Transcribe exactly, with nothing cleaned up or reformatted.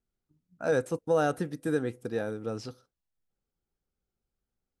Evet, futbol hayatı bitti demektir yani birazcık.